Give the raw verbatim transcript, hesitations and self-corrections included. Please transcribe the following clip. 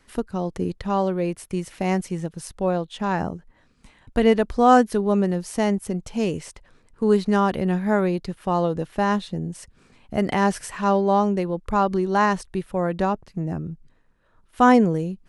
difficulty tolerates these fancies of a spoiled child, but it applauds a woman of sense and taste who is not in a hurry to follow the fashions, and asks how long they will probably last before adopting them. Finally,